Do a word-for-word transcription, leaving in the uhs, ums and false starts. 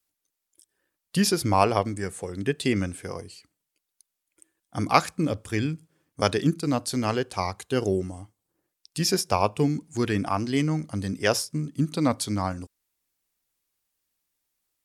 Dieses Mal haben wir folgende Themen für euch. Am achten April war der Internationale Tag der Roma. Dieses Datum wurde in Anlehnung an den ersten internationalen